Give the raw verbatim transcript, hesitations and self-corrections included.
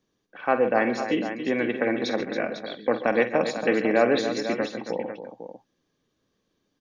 Jade Dynasty tiene diferentes habilidades, fortalezas, debilidades y estilos de juego.